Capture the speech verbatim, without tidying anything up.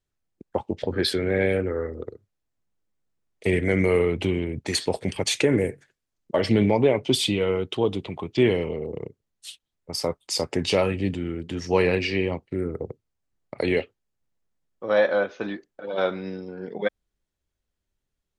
parcours professionnel euh, et même euh, de, des sports qu'on pratiquait. Mais bah, je me demandais un peu si euh, toi, de ton côté, euh, ça, ça t'est déjà arrivé de, de voyager un peu euh, ailleurs. Ouais, euh, salut. Euh, ouais,